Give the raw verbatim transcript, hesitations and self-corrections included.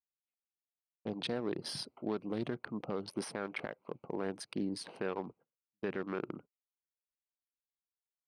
Vangelis would later compose the soundtrack for Polanski's film "Bitter Moon".